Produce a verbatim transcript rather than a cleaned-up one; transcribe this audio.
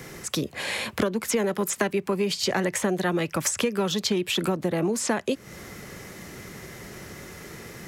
Produkcja na podstawie powieści Aleksandra Majkowskiego, Życie i przygody Remusa i